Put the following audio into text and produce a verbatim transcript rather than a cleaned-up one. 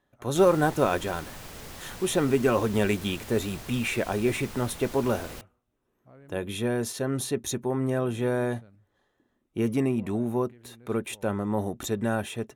Pozor na to, Adžáne. Už jsem viděl hodně lidí, kteří píše a ješitnostě podlehli. Takže jsem si připomněl, že jediný důvod, proč tam mohu přednášet,